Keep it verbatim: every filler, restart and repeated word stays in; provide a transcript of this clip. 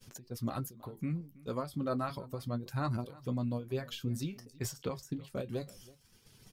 sich das mal anzugucken. Da weiß man danach auch, was man getan hat. Und wenn man Neuwerk schon sieht, ist es doch ziemlich weit weg.